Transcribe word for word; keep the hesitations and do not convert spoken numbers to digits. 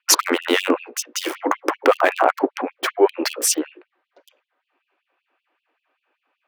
diskriminieren und die Voodoo-Puppe eine Akupunktur unterziehen.